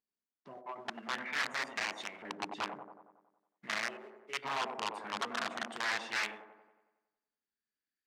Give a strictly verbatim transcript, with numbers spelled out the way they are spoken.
包括你会看自己的钱会不见，然后一号口才都拿去做一些